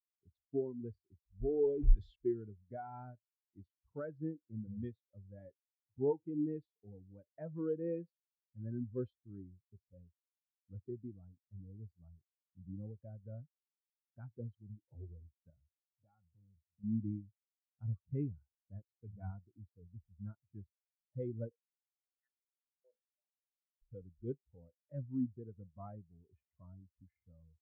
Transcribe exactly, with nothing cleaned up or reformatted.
It's formless. It's void. The Spirit of God is present in the midst of that brokenness or whatever it is. And then in verse three, it says, let there be light, and there was light. And do you know what God does? God does what he always does. God brings beauty out of chaos. That's the God that we serve. This is not just, hey, let's to the good part. Every bit of the Bible is trying to show